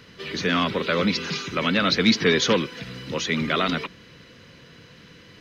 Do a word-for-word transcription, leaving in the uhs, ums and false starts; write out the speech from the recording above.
que se llama Protagonistas. La mañana se viste de sol o se engalana